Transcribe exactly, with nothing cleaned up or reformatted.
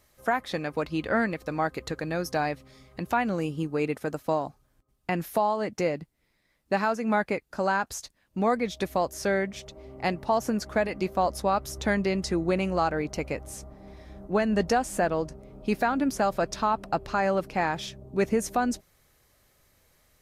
fraction of what he'd earn if the market took a nosedive, and finally he waited for the fall. And fall it did. The housing market collapsed, mortgage defaults surged, and Paulson's credit default swaps turned into winning lottery tickets. When the dust settled, he found himself atop a pile of cash, with his funds